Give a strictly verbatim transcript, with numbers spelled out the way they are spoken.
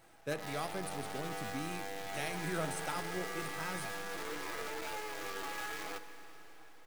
that the offense was going to be dang near unstoppable. It has